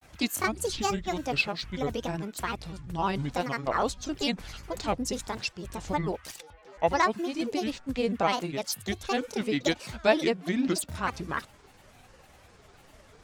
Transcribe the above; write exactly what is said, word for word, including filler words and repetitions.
Die zwanzigjährige Schauspieler begannen zweitausendneun miteinander auszugehen und haben sich dann später verlobt. Aber laut Medienberichten gehen beide jetzt getrennte Wege, weil ihr wildes Party macht.